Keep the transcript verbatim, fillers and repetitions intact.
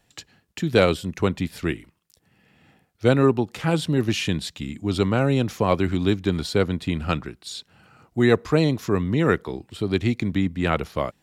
two thousand twenty-three. Venerable Kazimir Wyszyński was a Marian father who lived in the seventeen hundreds. We are praying for a miracle so that he can be beatified.